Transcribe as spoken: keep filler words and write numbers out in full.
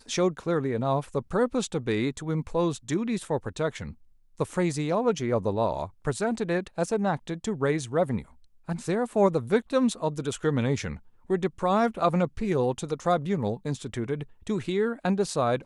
showed clearly enough the purpose to be to impose duties for protection, the phraseology of the law presented it as enacted to raise revenue, and therefore the victims of the discrimination were deprived of an appeal to the tribunal instituted to hear and decide